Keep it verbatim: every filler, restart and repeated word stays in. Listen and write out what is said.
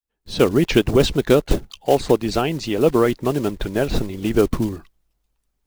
Sir Richard Westmacott also designed the elaborate monument to Nelson in Liverpool.